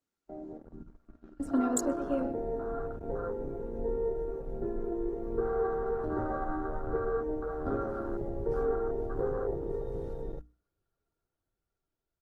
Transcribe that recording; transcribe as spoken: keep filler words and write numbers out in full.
Because when I was with you,